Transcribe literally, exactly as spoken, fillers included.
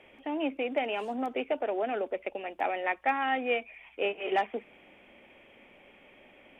Y sí, teníamos noticias, pero bueno, lo que se comentaba en la calle, eh, la